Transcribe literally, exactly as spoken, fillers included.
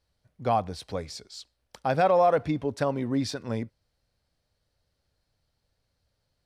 godless places. I've had a lot of people tell me recently